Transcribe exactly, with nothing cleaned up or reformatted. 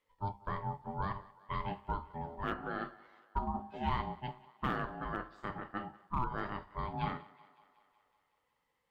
kemudian kita berusaha melakukannya.